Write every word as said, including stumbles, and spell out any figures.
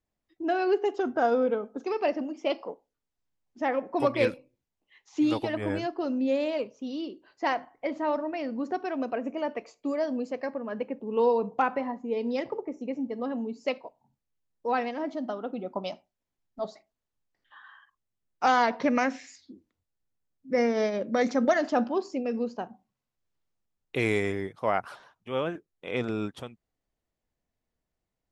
No me gusta el chontaduro. Es que me parece muy seco. O sea, como Con miel, que sí, no yo con lo he miel. comido con miel, sí. O sea, el sabor no me disgusta, pero me parece que la textura es muy seca, por más de que tú lo empapes así de miel, como que sigue sintiéndose muy seco. O al menos el chontaduro que yo he comido. No sé. Ah, ¿qué más? De, bueno, el champú, bueno, el champú sí me gusta. Eh, joda, yo el, el